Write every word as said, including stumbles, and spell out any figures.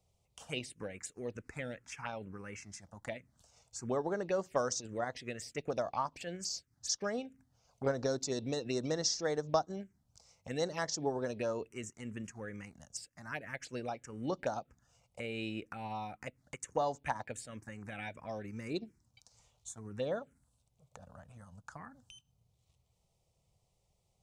case breaks or the parent-child relationship, okay? So where we're going to go first is we're actually going to stick with our options screen. We're going to go to admit the administrative button, and then actually where we're going to go is inventory maintenance. And I'd actually like to look up a, uh, a twelve pack of something that I've already made. So we're there. I've got it right here on the card.